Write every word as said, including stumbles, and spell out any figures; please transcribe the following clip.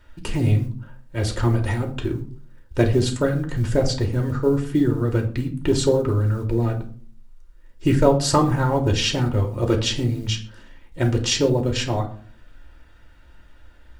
He came, as come it had to, that his friend confessed to him her fear of a deep disorder in her blood. He felt somehow the shadow of a change and the chill of a shock.